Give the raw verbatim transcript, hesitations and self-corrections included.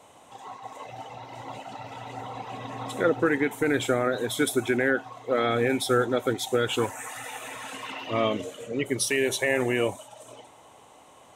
It's got a pretty good finish on it. It's just a generic uh, insert, nothing special. Um, and you can see this hand wheel